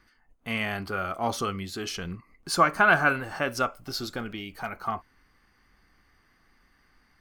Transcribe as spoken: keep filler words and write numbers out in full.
and uh, also a musician. So I kind of had a heads up that this was going to be kind of comp.